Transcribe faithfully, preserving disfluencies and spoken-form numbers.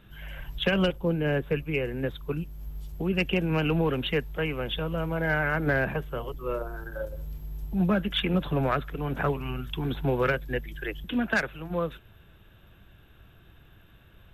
ان شاء الله تكون سلبيه للناس كل، واذا كان الامور مشيت طيبه ان شاء الله ما عندنا حصه غدوه ومن بعد شيء ندخلوا معسكر ونحاولوا لتونس مباراه النادي الفرنسي. كما تعرف الامور